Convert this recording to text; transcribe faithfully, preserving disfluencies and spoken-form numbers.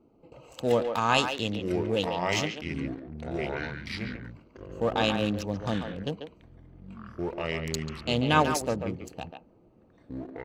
For I in range. in range. For I in range one hundred. For I in range. And now we start doing that.